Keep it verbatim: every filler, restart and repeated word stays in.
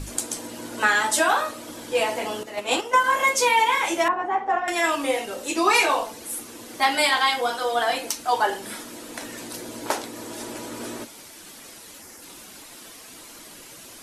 Macho, llegaste con tremenda borrachera y te vas a pasar toda la mañana durmiendo. ¿Y tu hijo? Está en medio de la calle jugando bola, ¿viste? Oh, calma.